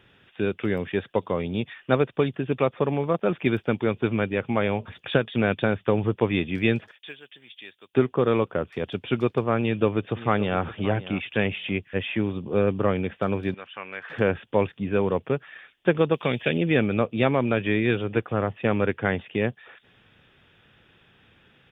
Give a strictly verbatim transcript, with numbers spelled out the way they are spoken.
czują się spokojni. Nawet politycy Platformy Obywatelskiej występujący w mediach mają sprzeczne często wypowiedzi, więc czy rzeczywiście jest to tylko relokacja, czy przygotowanie do wycofania, wycofania jakiejś części sił zbrojnych Stanów Zjednoczonych z Polski, z Europy, tego do końca nie wiemy. No, ja mam nadzieję, że deklaracje amerykańskie